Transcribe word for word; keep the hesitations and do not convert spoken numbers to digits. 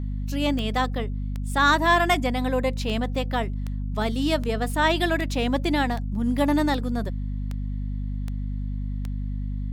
രാഷ്ട്രീയ നേതാക്കൾ സാധാരണ ജനങ്ങളുടെ ക്ഷേമത്തേക്കാൾ വലിയ വ്യവസായികളുടെ ക്ഷേമത്തിനാണ് മുൻഗണന നൽകുന്നത്.